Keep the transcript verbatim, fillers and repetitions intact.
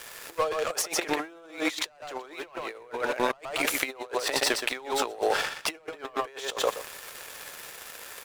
Well, I think it really starts to weigh on you and make you feel a sense of guilt or did I do my best or